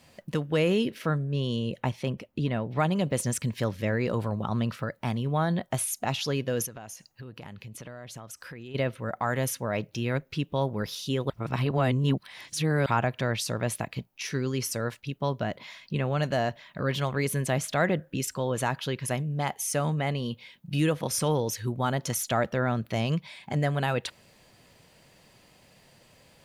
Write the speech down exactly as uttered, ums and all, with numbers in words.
The way for me, I think, you know, running a business can feel very overwhelming for anyone, especially those of us who, again, consider ourselves creative. We're artists, we're idea people, we're healers. When you serve a product or a service that could truly serve people. But, you know, one of the original reasons I started B-School was actually because I met so many beautiful souls who wanted to start their own thing. And then when I would talk